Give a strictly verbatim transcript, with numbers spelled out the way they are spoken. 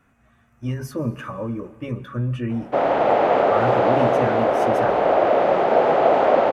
因宋朝有并吞之意，而独立建立西夏国。